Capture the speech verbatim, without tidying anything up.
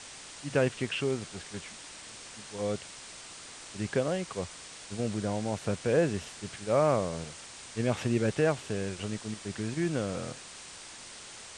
Si t'arrive quelque chose, parce que tu, tu vois, tu fais des conneries, quoi. Mais bon, au bout d'un moment, ça pèse, et si c'est plus là, euh, les mères célibataires, c'est, j'en ai connu quelques-unes. euh,